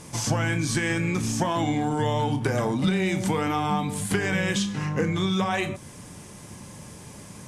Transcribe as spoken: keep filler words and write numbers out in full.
Friends in the front row, they'll leave when I'm finished, and the light